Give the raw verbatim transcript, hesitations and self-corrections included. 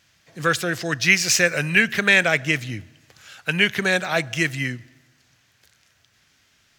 In verse thirty-four, Jesus said, a new command I give you. A new command I give you.